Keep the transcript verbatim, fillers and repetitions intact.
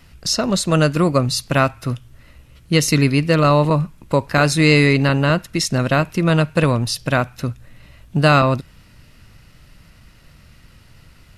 Samo smo na drugom spratu. Jesi li vidjela ovo? Pokazuje joj na natpis na vratima na prvom spratu. Da, od